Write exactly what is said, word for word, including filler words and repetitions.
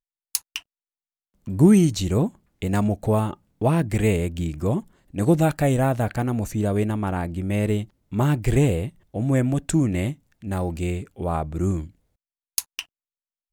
Ngui njirũ ĩna mũkwa wa grey ngingo nĩ gũthaka ĩrathaka na mũbira wĩna marangi merĩ ma grey, ũmwe mũtune na ũngĩ wa blue.